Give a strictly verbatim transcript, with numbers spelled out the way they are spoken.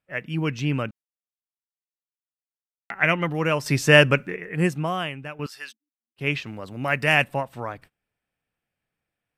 at Iwo Jima. I don't remember what else he said, but in his mind, that was his justification was, well, my dad fought for Riker.